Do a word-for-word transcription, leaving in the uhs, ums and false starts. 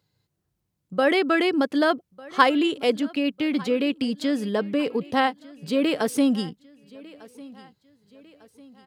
बड़े बड़े मतलब हाईली एजूकेटड जेह्ड़े टीचर्स लब्भे उत्थै जेह्ड़े असेंगी